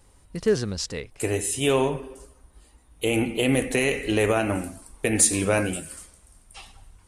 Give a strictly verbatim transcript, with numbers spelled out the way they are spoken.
It is a mistake. Creció en M T Lebanon, Pensilvania.